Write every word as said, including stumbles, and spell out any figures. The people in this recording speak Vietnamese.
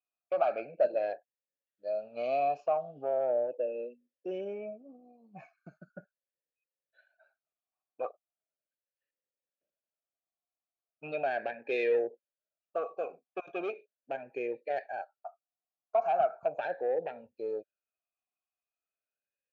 Cái bài biển tình là "Đừng nghe sóng vô tình tiếng" Được. Nhưng mà Bằng Kiều tôi tôi tôi tôi biết Bằng Kiều ca à, có thể là không phải của Bằng Kiều.